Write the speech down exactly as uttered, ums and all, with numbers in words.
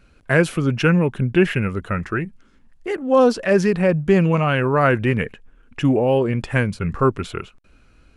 As for the general condition of the country, it was as it had been when I arrived in it, to all intents and purposes.